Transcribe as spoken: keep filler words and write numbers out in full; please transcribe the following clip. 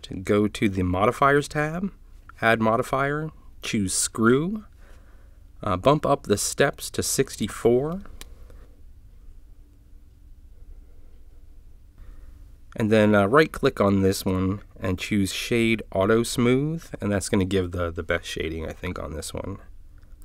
go to the Modifiers tab, Add Modifier, choose Screw, uh, bump up the steps to sixty-four, and then uh, right-click on this one and choose Shade Auto Smooth, and that's going to give the, the best shading, I think, on this one.